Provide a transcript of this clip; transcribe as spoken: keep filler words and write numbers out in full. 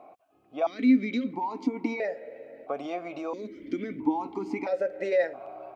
यार ये वीडियो बहुत छोटी है, पर ये वीडियो तुम्हें बहुत कुछ सिखा सकती है।